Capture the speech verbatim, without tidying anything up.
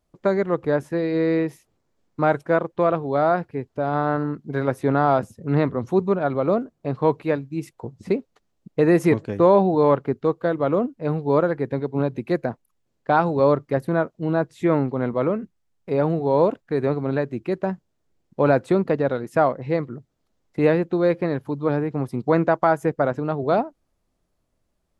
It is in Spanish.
Tagger lo que hace es marcar todas las jugadas que están relacionadas, un ejemplo, en fútbol al balón, en hockey al disco, ¿sí? Es decir, Ok. todo jugador que toca el balón es un jugador al que tengo que poner una etiqueta. Cada jugador que hace una, una acción con el balón es un jugador que le tengo que poner la etiqueta o la acción que haya realizado. Ejemplo, si a veces tú ves que en el fútbol hace como cincuenta pases para hacer una jugada,